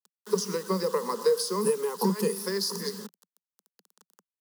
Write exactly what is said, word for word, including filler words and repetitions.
των συλλογικών διαπραγματεύσων. Δεν με ακούτε. Θέση...